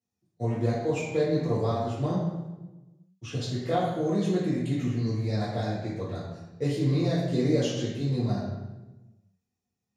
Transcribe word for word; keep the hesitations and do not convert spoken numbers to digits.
Ο Ολυμπιακός παίρνει προβάδισμα ουσιαστικά χωρίς με τη δική του δημιουργία να κάνει τίποτα. Έχει μία ευκαιρία στο ξεκίνημα